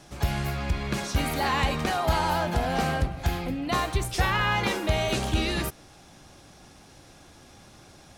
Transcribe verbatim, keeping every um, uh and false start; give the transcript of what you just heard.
She's like no other, and I'm just trying to make you